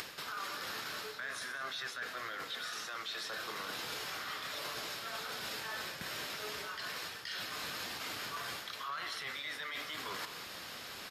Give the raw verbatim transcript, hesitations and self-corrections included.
Ben sizden bir şey saklamıyorum. Sizden bir şey saklamıyorum. Hayır, sevgili izlemek değil bu.